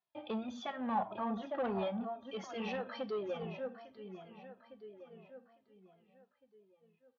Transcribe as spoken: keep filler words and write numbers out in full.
Initialement vendu pour Yen et ses jeux au prix de Yen.